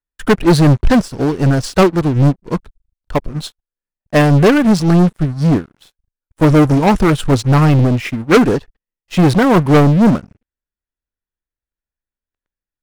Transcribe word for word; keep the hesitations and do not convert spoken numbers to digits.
Script is in pencil in a stout little notebook, tuppence, and there it has lain for years, for though the authoress was nine when she wrote it, she is now a grown woman.